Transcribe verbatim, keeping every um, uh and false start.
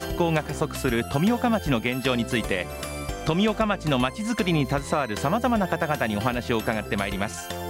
復興が加速する富岡町の現状について、富岡町のまちづくりに携わるさまざまな方々にお話を伺ってまいります。